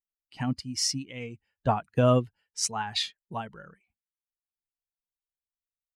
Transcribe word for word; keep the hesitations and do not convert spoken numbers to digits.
countyca dot gov slash library.